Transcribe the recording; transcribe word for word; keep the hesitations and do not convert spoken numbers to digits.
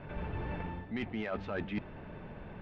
Meet me outside G.